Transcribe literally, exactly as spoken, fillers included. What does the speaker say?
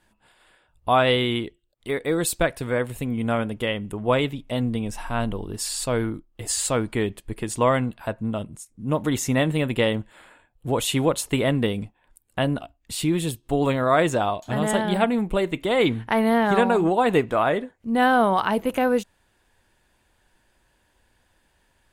I, irrespective of everything you know in the game, the way the ending is handled is so is so good, because Lauren had not, not really seen anything of the game. What she watched the ending, and she was just bawling her eyes out. And I, I was like, you haven't even played the game. I know. You don't know why they've died. No, I think I was